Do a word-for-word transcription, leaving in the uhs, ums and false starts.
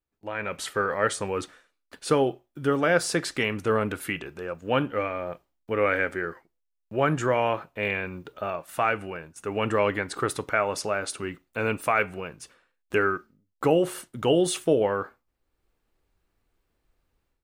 lineups for Arsenal was, so their last six games, they're undefeated. They have one, uh, what do I have here? One draw and uh, five wins. Their one draw against Crystal Palace last week, and then five wins. Their goal, goals for